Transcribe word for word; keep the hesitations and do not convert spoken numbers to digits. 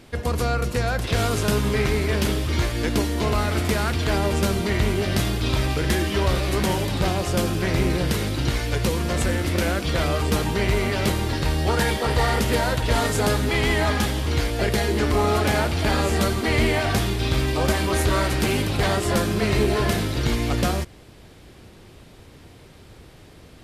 E portarti a casa mia e coccolarti a casa mia, perché io amo casa mia e torno sempre a casa mia. Vorrei portarti a casa mia, perché il mio cuore è a casa mia. Vorrei mostrarti casa mia, a casa